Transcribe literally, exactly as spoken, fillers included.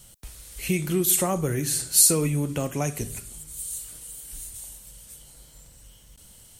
He grew strawberries so you would not like it.